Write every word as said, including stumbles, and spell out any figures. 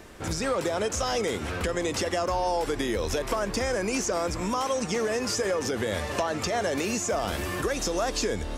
Zero down at signing. Come in and check out all the deals at Fontana Nissan's Model Year-End Sales Event. Fontana Nissan. Great selection,